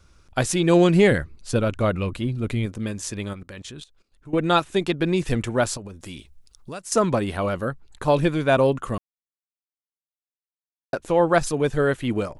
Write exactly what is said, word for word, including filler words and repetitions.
"I see no one here," said Utgard-Loki, looking at the men sitting on the benches, "who would not think it beneath him to wrestle with thee. Let somebody, however, call hither that old crone. Let Thor wrestle with her if he will.